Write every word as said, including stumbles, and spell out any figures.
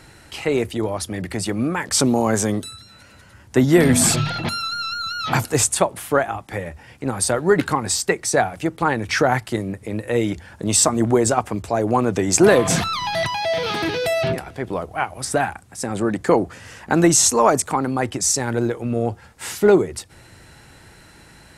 key, if you ask me, because you're maximising the use of this top fret up here. You know, so it really kind of sticks out. If you're playing a track in, in E and you suddenly whiz up and play one of these lids, you know, people are like, wow, what's that? That sounds really cool. And these slides kind of make it sound a little more fluid.